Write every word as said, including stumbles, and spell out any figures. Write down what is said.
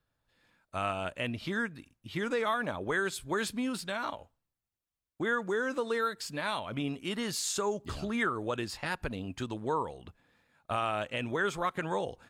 Uh, and here, here they are now. Where's, where's Muse now? Where, where are the lyrics now? I mean, it is so clear yeah. what is happening to the world. Uh, and where's rock and roll?